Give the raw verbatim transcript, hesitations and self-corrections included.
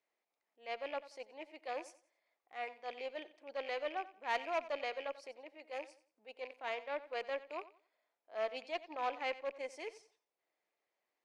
level of significance, and the level through the level of value of the level of significance we can find out whether to uh, reject null hypothesis